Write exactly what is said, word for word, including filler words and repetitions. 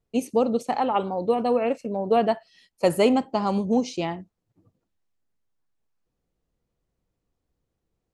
البوليس برضو سأل على الموضوع ده وعرف الموضوع ده، فازاي ما اتهموهوش يعني؟